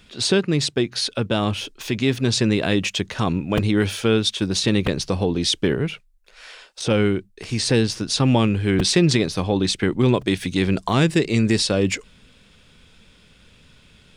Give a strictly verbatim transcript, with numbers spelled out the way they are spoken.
certainly speaks about forgiveness in the age to come when he refers to the sin against the Holy Spirit. So he says that someone who sins against the Holy Spirit will not be forgiven either in this age